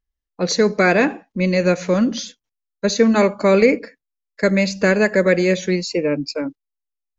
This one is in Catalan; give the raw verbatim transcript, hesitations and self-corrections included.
El seu pare, miner de fons, va ser un alcohòlic que més tard acabaria suïcidant-se.